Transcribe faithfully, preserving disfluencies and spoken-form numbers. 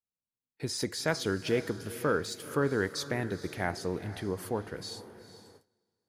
His successor Jacob the First further expanded the castle into a fortress.